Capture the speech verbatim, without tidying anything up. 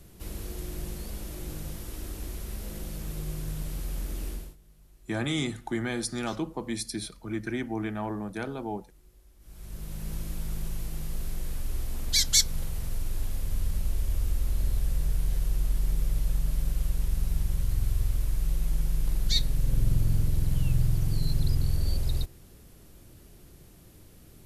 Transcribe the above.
Ja nii, kui mees nina tuppa pistis, oli triibuline olnud jälle voodil.